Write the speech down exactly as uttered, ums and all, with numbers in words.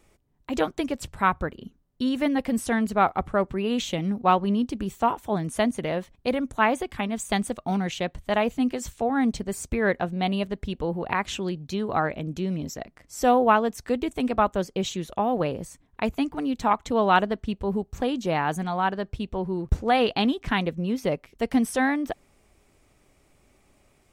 I don't think it's property. Even the concerns about appropriation, while we need to be thoughtful and sensitive, it implies a kind of sense of ownership that I think is foreign to the spirit of many of the people who actually do art and do music. So while it's good to think about those issues always, I think when you talk to a lot of the people who play jazz and a lot of the people who play any kind of music, the concerns